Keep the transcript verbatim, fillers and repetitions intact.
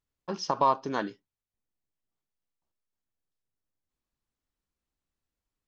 Sabahattin Ali.